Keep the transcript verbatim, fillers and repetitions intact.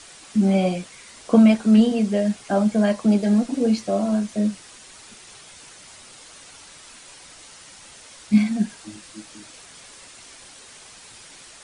É, comer comida, falam que lá a comida é muito gostosa.